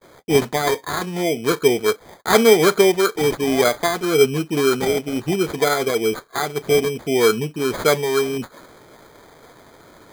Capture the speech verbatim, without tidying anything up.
is by Admiral Rickover. Admiral Rickover is the uh, father of the nuclear navy. He was the guy that was advocating for nuclear submarines